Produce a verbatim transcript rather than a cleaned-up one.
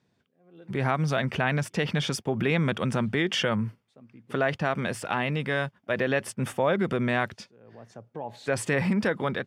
Wir haben so ein kleines technisches Problem mit unserem Bildschirm. Vielleicht haben es einige bei der letzten Folge bemerkt, dass der Hintergrund